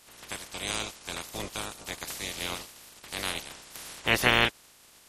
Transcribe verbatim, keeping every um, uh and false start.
territorial de la Junta de Castilla y León en Ávila. Ese